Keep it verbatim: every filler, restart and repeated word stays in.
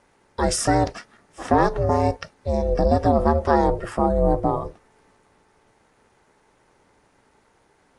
I said fragment in The Little Vampire Before You Were Born.